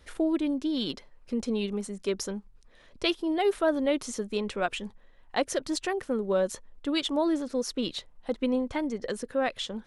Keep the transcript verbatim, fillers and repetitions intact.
Forward indeed, continued Missus Gibson, taking no further notice of the interruption, except to strengthen the words, to which Molly's little speech had been intended as a correction.